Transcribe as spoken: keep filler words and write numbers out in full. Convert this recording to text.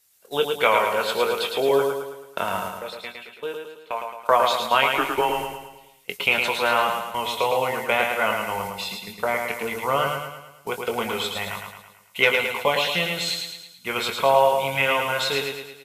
lip guard, that's what it's for. Uh, press against your lip, talk across the microphone. It cancels out most all your background noise. You can practically run with the windows down. If you have any questions, give us a call, email, message.